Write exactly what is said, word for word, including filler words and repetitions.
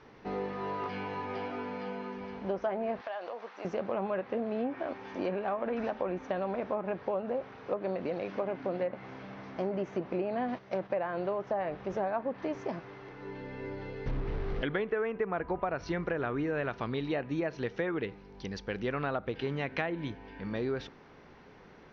Dos años esperando justicia por la muerte de mi hija y es la hora y la policía no me corresponde lo que me tiene que corresponder en disciplina, esperando, o sea, que se haga justicia. El veinte veinte marcó para siempre la vida de la familia Díaz Lefebvre, quienes perdieron a la pequeña Kylie en medio de su